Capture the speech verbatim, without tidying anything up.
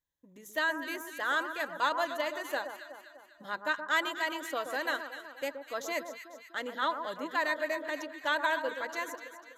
दिसान दीस सामकें बाबत जायत आसा. म्हाका आनीक आनीक सोंसना तें कशेंच आनी हांव अधिकाऱ्यांकडेन ताची कागाळ करपाचें आसां.